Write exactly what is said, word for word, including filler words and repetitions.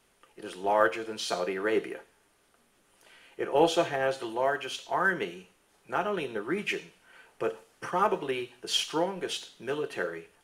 It is larger than Saudi Arabia. It also has the largest army, not only in the region, but probably the strongest military